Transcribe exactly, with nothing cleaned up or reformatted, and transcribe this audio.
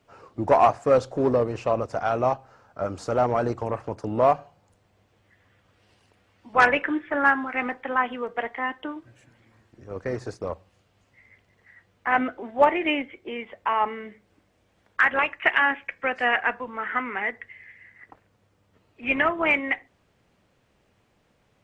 We've got our first caller, inshallah ta'ala. Um, Assalamu alaikum wa rahmatullah. Wa alaikum salam wa rahmatullahi wa barakatuh. Okay, sister. Um, what it is, is um, I'd like to ask Brother Abu Muhammad, you know when